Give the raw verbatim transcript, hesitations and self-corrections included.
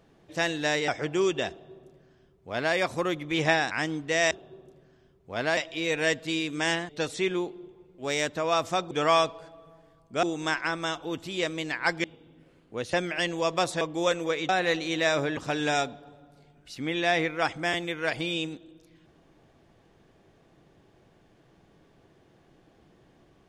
لا حدوده ولا يخرج بها عن داء ولا إيرة ما تصل ويتوافق دراك مع ما أوتي من عقل وسمع وبصر وإجلال الإله الخلاق. بسم الله الرحمن الرحيم.